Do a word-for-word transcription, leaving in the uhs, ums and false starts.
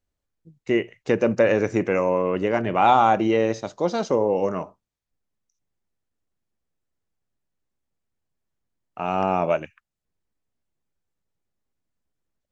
¿Qué, qué tempe- es decir, pero llega a nevar y esas cosas o, o no? Ah, vale.